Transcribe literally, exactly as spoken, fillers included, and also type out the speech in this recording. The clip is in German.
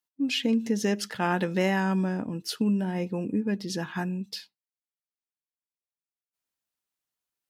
und schenk dir selbst gerade Wärme und Zuneigung über diese Hand.